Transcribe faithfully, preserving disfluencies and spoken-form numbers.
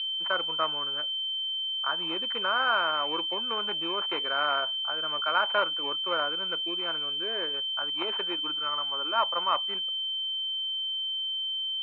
மின்சார புண்டாமோனுங்க. அது எதுக்குன்னா, ஒரு பொண்ணு வந்து டிவோர்ஸ் கேட்குறா, அது நம்ம கலாச்சாரத்துக்கு ஒத்து வராதுன்னு இந்த பூதியானுங்க வந்து அதுக்கு ஏ சர்டிஃபிகேட் கொடுத்துருக்காங்க முதல்ல, அப்புறமா அப்பீல்